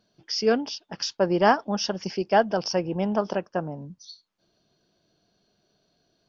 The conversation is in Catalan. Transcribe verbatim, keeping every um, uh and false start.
Accions expedirà un certificat del seguiment del tractament.